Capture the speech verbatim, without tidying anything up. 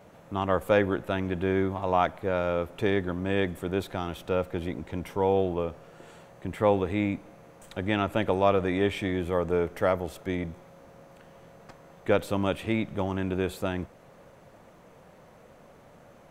Not our favorite thing to do. I like uh, TIG or MIG for this kind of stuff because you can control the, control the heat. Again, I think a lot of the issues are the travel speed. Got so much heat going into this thing.